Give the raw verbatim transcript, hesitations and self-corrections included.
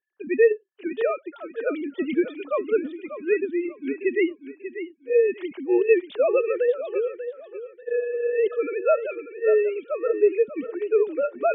Bir de bir de artık ülkede götürüp kaldırabildik. Ülkedeyiz, ülkedeyiz. Çünkü bu ev kiralarına dayanıyor. Ekonomi zaten insanların devlet